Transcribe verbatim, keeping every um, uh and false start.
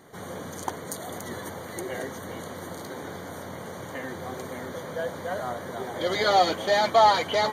Here we go. Stand by. Camera.